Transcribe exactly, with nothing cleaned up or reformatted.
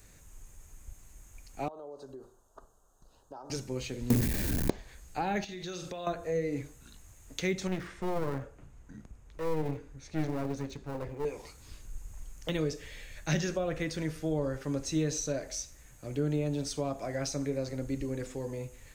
I don't know what to do. Nah, I'm just bullshitting you. I actually just bought a K twenty-four. Oh, excuse me, I was at Chipotle. Anyways, I just bought a K twenty-four from a T S X. I'm doing the engine swap. I got somebody that's going to be doing it for me.